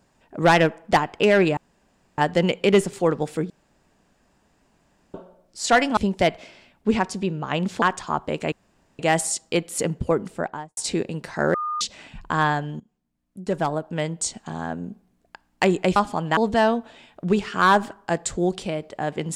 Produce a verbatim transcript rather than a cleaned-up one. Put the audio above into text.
right of that area, uh, then it is affordable for you. Starting off, I think that we have to be mindful of that topic. I guess it's important for us to encourage um, development. Um, I, I off on that, although we have a toolkit of